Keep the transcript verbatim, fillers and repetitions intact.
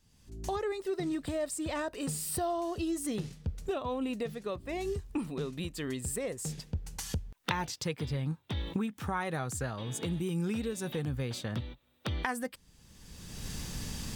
Ordering through the new K F C app is so easy. The only difficult thing will be to resist. At Ticketing, we pride ourselves in being leaders of innovation. As the